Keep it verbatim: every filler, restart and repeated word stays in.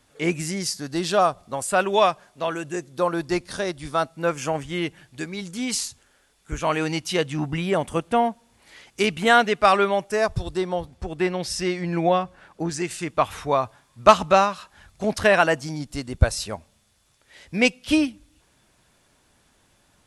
existe déjà dans sa loi, dans le, dans le décret du vingt-neuf janvier deux mille dix, que Jean Leonetti a dû oublier entre-temps, et bien des parlementaires pour, pour dénoncer une loi aux effets parfois barbares, contraires à la dignité des patients. Mais qui